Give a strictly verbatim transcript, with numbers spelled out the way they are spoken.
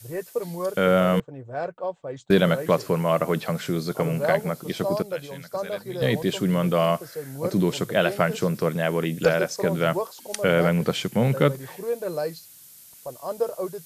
van die werk af, remek platform arra, hogy hangsúlyozzak a munkánknak és a kutatásainak az eredményeit, és úgymond a, a tudósok elefántcsontornyával így leereszkedve megmutassuk magunkat.